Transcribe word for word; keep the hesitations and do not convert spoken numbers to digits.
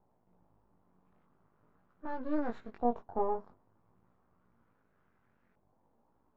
Могила светлячков.